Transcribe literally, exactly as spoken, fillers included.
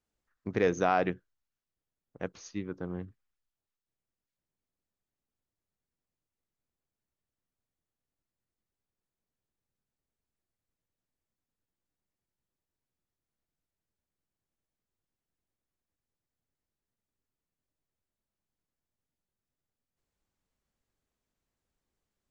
Empresário. É possível também.